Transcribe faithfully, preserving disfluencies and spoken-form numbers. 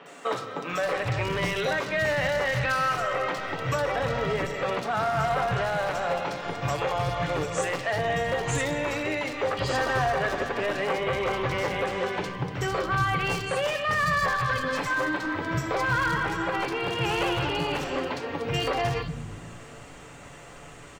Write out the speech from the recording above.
महकने लगेगा बदन ये तुम्हारा, हम आँखों से ऐसी शरारत करेंगे। तुम्हारी सिवा